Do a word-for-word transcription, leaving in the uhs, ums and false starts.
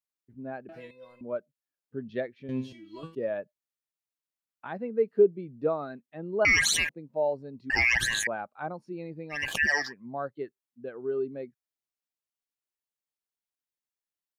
from that, depending on what projections you look at. I think they could be done unless something falls into a lap. I don't see anything on the market that really makes